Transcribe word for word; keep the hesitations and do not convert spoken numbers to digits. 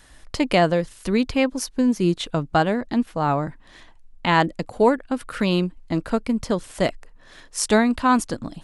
together three tablespoons each of butter and flour. Add a quart of cream and cook until thick, stirring constantly.